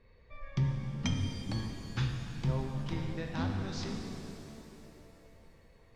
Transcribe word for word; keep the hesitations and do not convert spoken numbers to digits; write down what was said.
陽気で楽しい